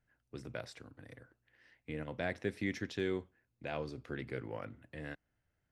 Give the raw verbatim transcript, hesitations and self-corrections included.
was the best Terminator. You know, Back to the Future two, that was a pretty good one. And